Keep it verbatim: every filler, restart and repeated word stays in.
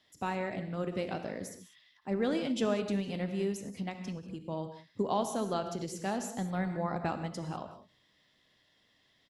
inspire and motivate others. I really enjoy doing interviews and connecting with people who also love to discuss and learn more about mental health.